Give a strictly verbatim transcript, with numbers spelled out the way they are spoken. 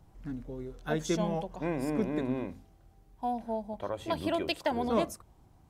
何こういうアイテムを作ってる。ほうほうほう。まあ拾ってきたもので